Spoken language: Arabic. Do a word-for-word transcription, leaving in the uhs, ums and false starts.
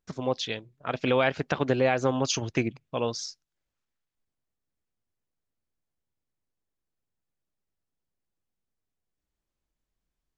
في ماتش يعني، عارف اللي هو عرفت تاخد اللي هي عايزاه من الماتش وتجري خلاص.